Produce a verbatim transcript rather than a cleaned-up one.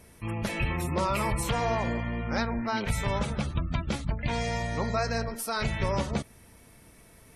Ma non so e non penso, non vedo e non sento,